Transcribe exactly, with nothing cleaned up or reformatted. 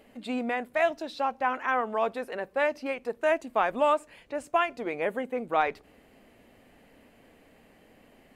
G-men failed to shut down Aaron Rodgers in a thirty-eight to thirty-five loss despite doing everything right.